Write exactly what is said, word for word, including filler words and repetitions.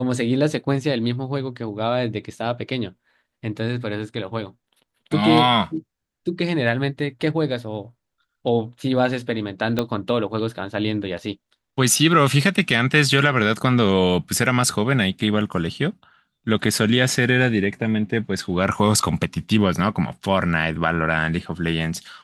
como seguir la secuencia del mismo juego que jugaba desde que estaba pequeño. Entonces, por eso es que lo juego. ¿Tú qué, Ah, tú qué generalmente, qué juegas o, o si vas experimentando con todos los juegos que van saliendo y así? pues sí, bro. Fíjate que antes yo, la verdad, cuando pues era más joven, ahí que iba al colegio, lo que solía hacer era directamente pues jugar juegos competitivos, ¿no? Como Fortnite, Valorant, League of Legends.